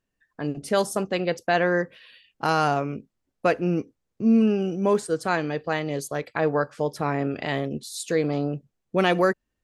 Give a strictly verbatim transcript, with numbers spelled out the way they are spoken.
until something gets better. Um, but n- n- most of the time, my plan is like I work full time, and streaming when I work